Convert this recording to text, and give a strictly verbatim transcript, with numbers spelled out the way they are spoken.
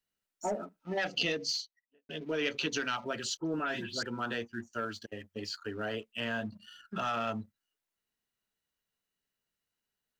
I, I have kids, and whether you have kids or not, like a school night is like a Monday through Thursday, basically, right? And um,